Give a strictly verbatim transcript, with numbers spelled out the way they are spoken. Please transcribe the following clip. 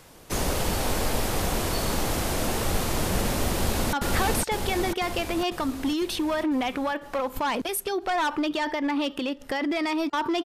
अब third step के अंदर क्या कहते हैं, कंप्लीट योर नेटवर्क प्रोफाइल। इसके ऊपर आपने क्या करना है, क्लिक कर देना है। आपने